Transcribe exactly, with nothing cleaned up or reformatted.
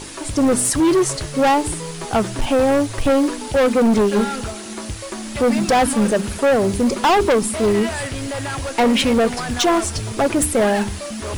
dressed in the sweetest dress of pale pink organdy, with dozens of frills and elbow sleeves, and she looked just like a seraph.